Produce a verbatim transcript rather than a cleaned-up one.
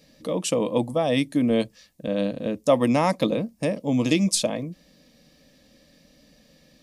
Ook zo, ook wij kunnen uh, tabernakelen, hè, omringd zijn